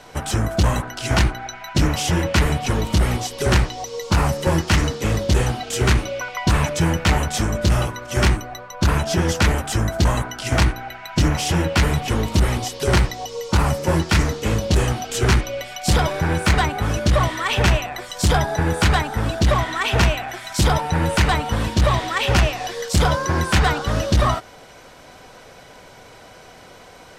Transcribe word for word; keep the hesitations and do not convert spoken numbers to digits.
To fuck you, you should bring your friends through. I fuck you and them too. I don't want to love you, I just want to fuck you. You should bring your friends through. I fuck you and them too. Choke me, spank me, pull my hair. Choke me, spank me, pull my hair. Choke me, spank me, pull my hair. Choke me, spank me, pull.